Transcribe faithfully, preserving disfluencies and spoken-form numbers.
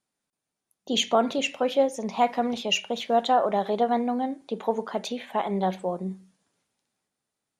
Die Sponti-Sprüche sind herkömmliche Sprichwörter oder Redewendungen, die provokativ verändert wurden.